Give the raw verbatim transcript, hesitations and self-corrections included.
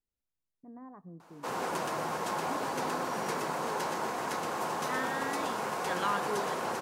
มันน่ารักจริงได้เดี๋ยวรอดู